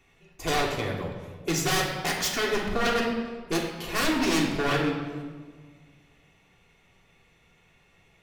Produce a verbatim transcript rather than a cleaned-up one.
tail candle. Is that extra important? It can be important,